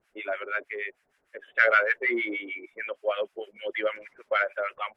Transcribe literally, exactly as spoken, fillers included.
y la verdad que eso se agradece y siendo jugador pues motiva mucho para entrar al campo